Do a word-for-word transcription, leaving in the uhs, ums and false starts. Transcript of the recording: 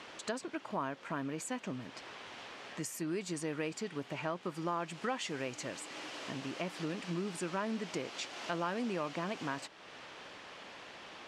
doesn't require primary settlement. The sewage is aerated with the help of large brush aerators, and the effluent moves around the ditch, allowing the organic matter